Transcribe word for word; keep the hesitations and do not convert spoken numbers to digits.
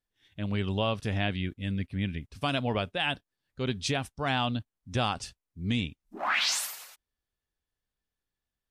and we'd love to have you in the community. To find out more about that, go to jeff brown dot me.